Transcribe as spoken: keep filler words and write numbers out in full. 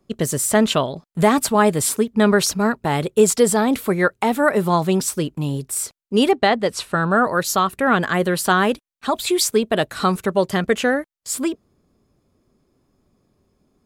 Sleep is essential. That's why the Sleep Number Smart Bed is designed for your ever-evolving sleep needs. Need a bed that's firmer or softer on either side? Helps you sleep at a comfortable temperature? Sleep